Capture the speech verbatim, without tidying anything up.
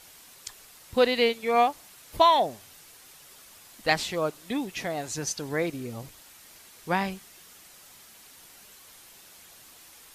Put it in your phone. That's your new transistor radio, right?